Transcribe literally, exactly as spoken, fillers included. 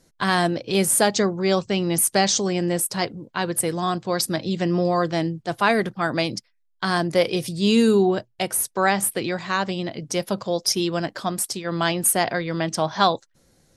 um, is such a real thing, especially in this type, I would say law enforcement, even more than the fire department, um, that if you express that you're having a difficulty when it comes to your mindset or your mental health,